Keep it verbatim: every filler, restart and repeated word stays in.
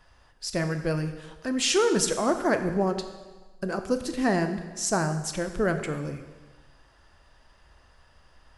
stammered Billy. "I'm sure Mister Arkwright would want—" An uplifted hand silenced her peremptorily.